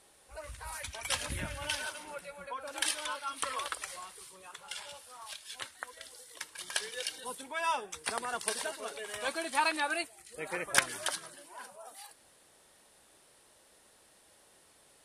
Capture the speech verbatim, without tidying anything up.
हमारा फोटो